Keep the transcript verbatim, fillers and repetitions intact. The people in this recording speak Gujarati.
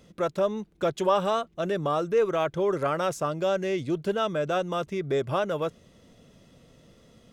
પ્રથમ કચવાહા અને માલદેવ રાઠોડ રાણા સાંગાને યુદ્ધના મેદાનમાંથી બેભાન અવસ્થામાં